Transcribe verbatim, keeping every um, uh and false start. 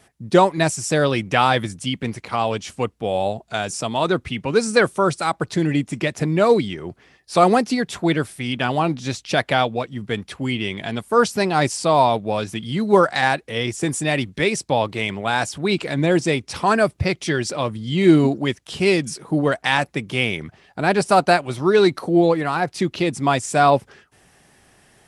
don't necessarily dive as deep into college football as some other people. This is their first opportunity to get to know you. So I went to your Twitter feed and I wanted to just check out what you've been tweeting. And the first thing I saw was that you were at a Cincinnati baseball game last week, and there's a ton of pictures of you with kids who were at the game. And I just thought that was really cool. You know, I have two kids myself.